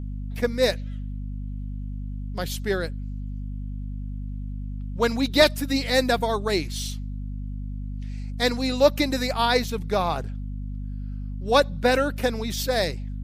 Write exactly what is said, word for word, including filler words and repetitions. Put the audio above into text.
commit my spirit. When we get to the end of our race and we look into the eyes of God, what better can we say